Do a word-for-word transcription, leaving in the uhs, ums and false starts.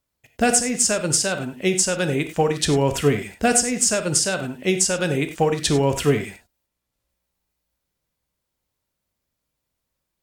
That's eight seven seven, eight seven eight, four two zero three. That's eight seven seven, eight seven eight, four two zero three.